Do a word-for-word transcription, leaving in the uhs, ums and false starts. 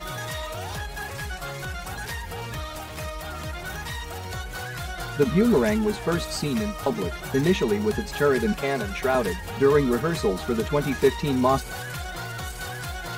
The boomerang was first seen in public, initially with its turret and cannon shrouded, during rehearsals for the twenty fifteen Moscow